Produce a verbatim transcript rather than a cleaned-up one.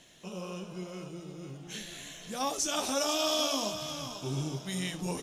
يا زهراء قومي